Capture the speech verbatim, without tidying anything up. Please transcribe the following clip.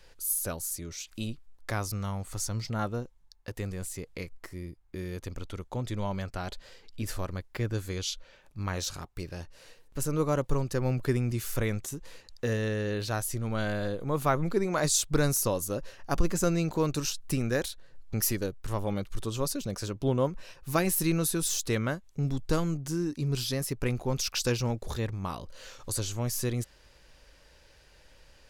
Celsius e, caso não façamos nada, a tendência é que a temperatura continue a aumentar e de forma cada vez mais rápida. Passando agora para um tema um bocadinho diferente, uh, já assim numa uma vibe um bocadinho mais esperançosa, a aplicação de encontros Tinder, conhecida provavelmente por todos vocês, nem que seja pelo nome, vai inserir no seu sistema um botão de emergência para encontros que estejam a correr mal. Ou seja, vão inserir...